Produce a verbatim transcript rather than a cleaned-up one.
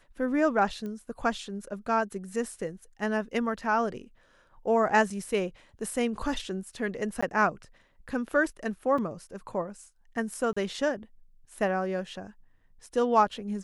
For real Russians, the questions of God's existence and of immortality, or, as you say, the same questions turned inside out, come first and foremost, of course, and so they should, said Alyosha, still watching his